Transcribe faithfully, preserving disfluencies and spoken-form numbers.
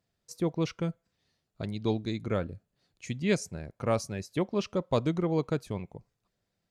стеклышко. Они долго играли. Чудесное красное стеклышко подыгрывало котенку.